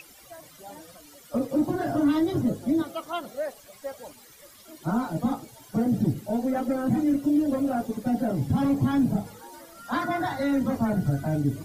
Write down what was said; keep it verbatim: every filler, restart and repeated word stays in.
Urhanya ina takar. Ah, apa? Berhenti. Oh, yang berhasil ini kunjung bangga tu kita cari. Hari kansa. Ah, ada eh berapa hari tadi.